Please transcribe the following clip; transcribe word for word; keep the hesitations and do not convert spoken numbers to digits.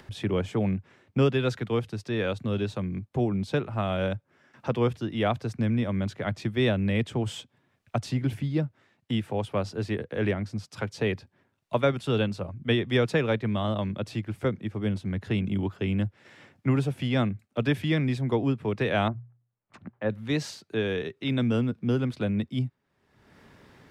situationen. Noget af det, der skal drøftes, det er også noget af det, som Polen selv har, øh, har drøftet i aftes, nemlig om man skal aktivere NATO's artikel fire i Forsvarsalliancens traktat. Og hvad betyder den så? Vi har jo talt rigtig meget om artikel fem i forbindelse med krigen i Ukraine. Nu er det så firen. Og det firen ligesom går ud på, det er, at hvis øh, en af med- medlemslandene i